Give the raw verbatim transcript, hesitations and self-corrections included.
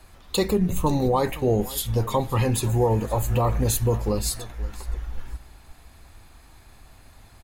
Taken from White Wolf's The Comprehensive World of Darkness booklist.